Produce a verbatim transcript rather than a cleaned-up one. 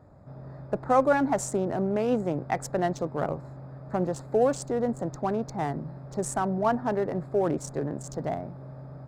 The program has seen amazing exponential growth, from just four students in twenty ten to some one hundred forty students today.